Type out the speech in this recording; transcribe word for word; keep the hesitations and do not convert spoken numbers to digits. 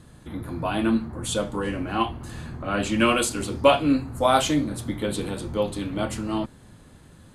You can combine them or separate them out. Uh, as you notice, there's a button flashing. That's because it has a built-in metronome.